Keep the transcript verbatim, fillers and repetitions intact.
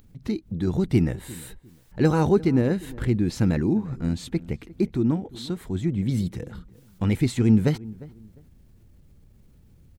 de Roténeuf. Alors à Roténeuf, près de Saint-Malo, un spectacle étonnant s'offre aux yeux du visiteur. En effet, sur une vaste